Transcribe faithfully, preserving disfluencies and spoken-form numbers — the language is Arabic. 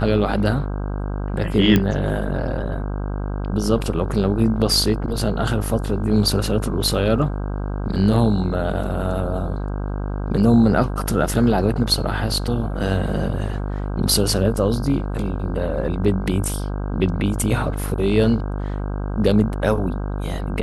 حاجة لوحدها. لكن اكيد. آه، بالظبط. لو لو جيت بصيت مثلا آخر فترة دي المسلسلات القصيرة، منهم آه، منهم من أكتر الأفلام اللي عجبتني بصراحة يا اسطى، آه، المسلسلات قصدي ال- البيت بيتي. بيت بيتي حرفيا جامد قوي يعني.